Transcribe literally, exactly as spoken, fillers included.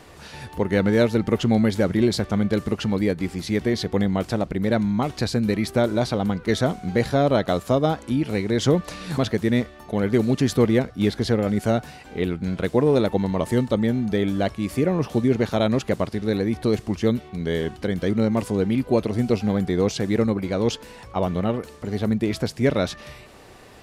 porque a mediados del próximo mes de abril, exactamente el próximo día diecisiete, se pone en marcha la primera marcha senderista, la salamanquesa, Béjar a Calzada y regreso, más que tiene, como les digo, mucha historia, y es que se organiza el recuerdo de la conmemoración también de la que hicieron los judíos bejaranos, que a partir del edicto de expulsión de treinta y uno de marzo de mil cuatrocientos noventa y dos se vieron obligados a abandonar precisamente estas tierras.